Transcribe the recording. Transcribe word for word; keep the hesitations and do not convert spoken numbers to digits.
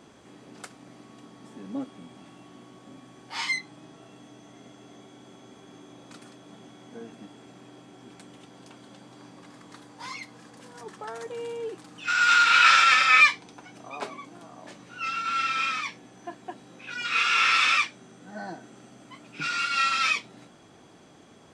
C'est maintenant. Oh, birdie! Oh, no. Ah.